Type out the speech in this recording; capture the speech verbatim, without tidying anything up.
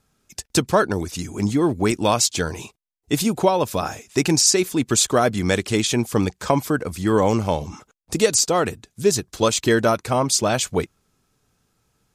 to partner with you in your weight loss journey. If you qualify, they can safely prescribe you medication from the comfort of your own home. To get started, visit plushcare.com slash weight.